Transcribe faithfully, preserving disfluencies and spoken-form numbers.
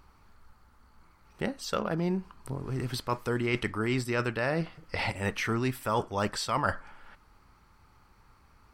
Yeah, so, I mean, it was about thirty-eight degrees the other day, and it truly felt like summer.